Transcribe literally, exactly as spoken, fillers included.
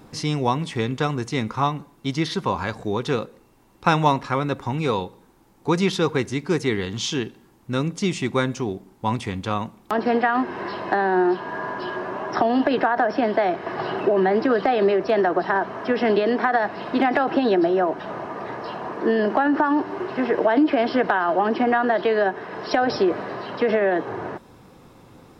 心王全璋的健康以及是否还活着，盼望台湾的朋友、国际社会及各界人士能继续关注王全璋。王全璋，嗯、呃，从被抓到现在，我们就再也没有见到过他，就是连他的一张照片也没有。嗯，官方就是完全是把王全璋的这个消息，就是。